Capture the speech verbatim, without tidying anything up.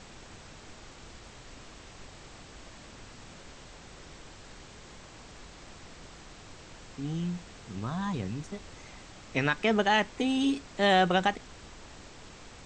Hmm, lumayan sih. Enaknya berarti eh, berangkat